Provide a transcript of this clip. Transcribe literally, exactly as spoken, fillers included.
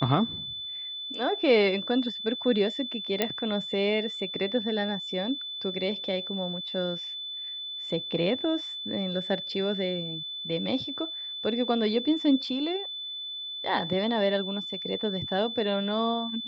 Ajá. No, que encuentro súper curioso que quieras conocer secretos de la nación. ¿Tú crees que hay como muchos secretos en los archivos de, de México? Porque cuando yo pienso en Chile, ya, deben haber algunos secretos de Estado, pero no,